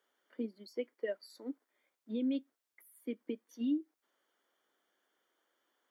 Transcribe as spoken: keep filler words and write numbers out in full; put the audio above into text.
entreprises du secteur sont Yemeksepetti,